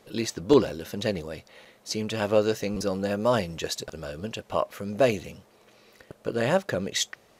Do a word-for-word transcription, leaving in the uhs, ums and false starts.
at least the bull elephant anyway, seem to have other things on their mind just at the moment apart from bathing. But they have come